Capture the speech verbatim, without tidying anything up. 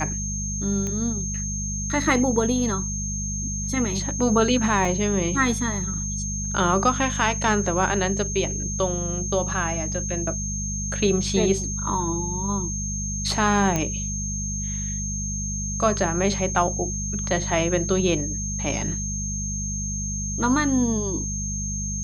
กันอืมคล้ายๆบลูเบอร์รี่เนาะใช่ไหมบลูเบอร์รี่พายใช่ไหมใช่ใช่ค่ะอ๋อก็คล้ายๆกันแต่ว่าอันนั้นจะเปลี่ยนตรงตัวพายอ่ะจะเป็นแบบครีมชีเป็นสอ๋อใช่ก็จะไม่ใช้เตาอบจะใช้เป็นตู้เย็นแทนแล้วมัน